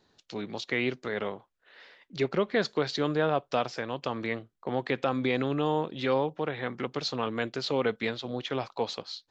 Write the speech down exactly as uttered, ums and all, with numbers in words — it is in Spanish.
tuvimos que ir, pero yo creo que es cuestión de adaptarse, ¿no? También, como que también uno, yo, por ejemplo, personalmente sobrepienso mucho las cosas.